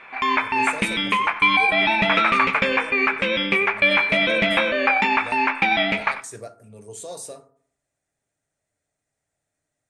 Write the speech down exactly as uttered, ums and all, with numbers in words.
الرصاصة المفروض تتضرب بالنار عشان تتولد في المكان اللي هي جامدة فيه. لا، العكس بقى، إن الرصاصة